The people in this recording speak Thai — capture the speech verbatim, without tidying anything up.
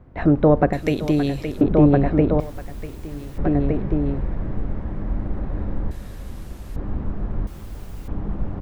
ทำตัวปกติดีตัวปกติตัวปกติดีปกติดี